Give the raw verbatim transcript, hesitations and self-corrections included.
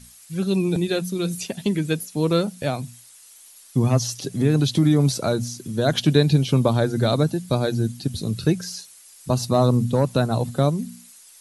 führen nie dazu, dass sie eingesetzt wurde. Ja. Du hast während des Studiums als Werkstudentin schon bei Heise gearbeitet, bei Heise Tipps und Tricks. Was waren dort deine Aufgaben?